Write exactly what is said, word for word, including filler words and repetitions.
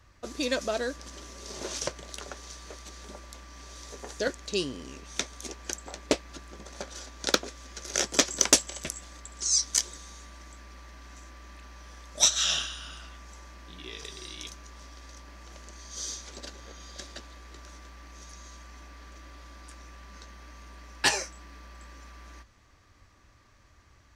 Peanut butter. thirteen. Yay.